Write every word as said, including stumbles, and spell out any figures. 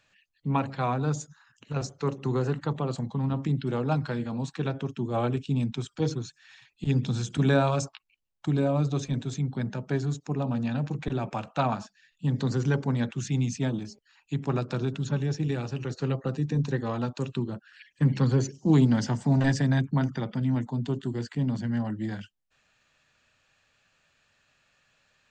Marcaba las, las tortugas el caparazón con una pintura blanca. Digamos que la tortuga vale quinientos pesos y entonces tú le dabas, tú le dabas doscientos cincuenta pesos por la mañana porque la apartabas y entonces le ponía tus iniciales y por la tarde tú salías y le dabas el resto de la plata y te entregaba la tortuga. Entonces, uy, no, esa fue una escena de maltrato animal con tortugas que no se me va a olvidar.